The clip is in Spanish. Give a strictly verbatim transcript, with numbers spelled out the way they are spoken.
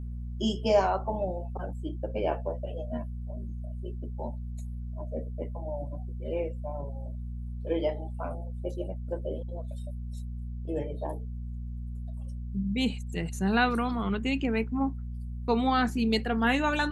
y quedaba como un pancito que ya puedes rellenar, así tipo, hacerte como una sutileza, o, pero ya es un pan que tiene proteína y vegetales. Viste, esa es la broma, uno tiene que ver cómo, cómo así, mientras más iba hablando